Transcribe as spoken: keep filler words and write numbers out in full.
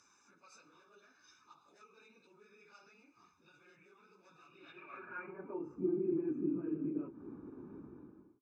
पास available है, आप call करेंगे तो भी दिखा देंगे, या फिर वीडियो में तो बहुत जल्दी आएगा। तो उसमें भी मैं सिल्वर एलईडी का